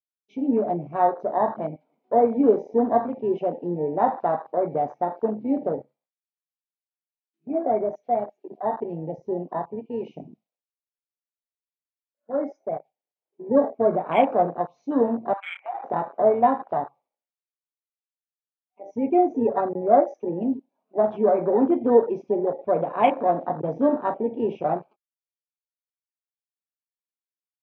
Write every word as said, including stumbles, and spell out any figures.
teaching you on how to open or use Zoom application in your laptop or desktop computer. Here are the steps in opening the Zoom application. First step, look for the icon of Zoom on your desktop or laptop. As you can see on your screen, what you are going to do is to look for the icon of the Zoom application